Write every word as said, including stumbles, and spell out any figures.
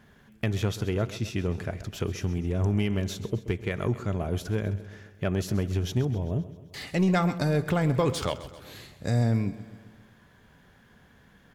enthousiaste reacties je dan krijgt op social media, hoe meer mensen het oppikken en ook gaan luisteren. En ja, dan is het een beetje zo'n sneeuwbal, hè? En die naam uh, Kleine Boodschap. Um,